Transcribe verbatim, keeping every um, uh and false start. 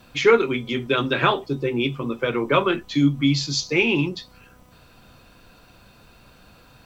sure that we give them the help that they need from the federal government to be sustained